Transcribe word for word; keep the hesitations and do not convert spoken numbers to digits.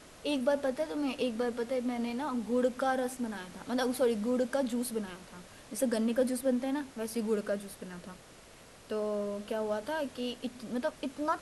एक बार पता है तुम्हें, एक बार पता है मैंने ना गुड़ का रस बनाया था, मतलब सॉरी गुड़ का जूस बनाया था। जैसे गन्ने का जूस बनता है ना, वैसे गुड़ का जूस बना था। तो क्या हुआ था कि इत, मतलब इतना